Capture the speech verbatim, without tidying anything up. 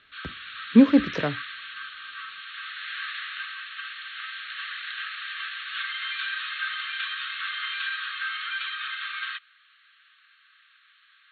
Нюхай Петра.